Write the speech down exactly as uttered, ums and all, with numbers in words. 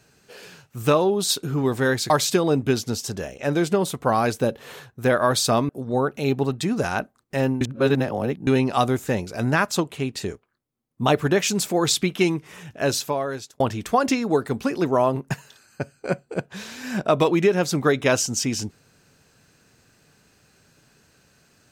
Those who were very are still in business today. And there's no surprise that there are some who weren't able to do that and but doing other things. And that's okay too. My predictions for speaking as far as twenty twenty were completely wrong. uh, but we did have some great guests in season